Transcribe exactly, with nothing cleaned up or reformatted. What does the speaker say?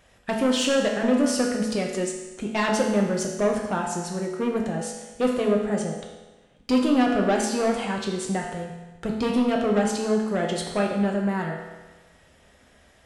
I feel sure that under the circumstances, the absent members of both classes would agree with us if they were present. Digging up a rusty old hatchet is nothing, but digging up a rusty old grudge is quite another matter.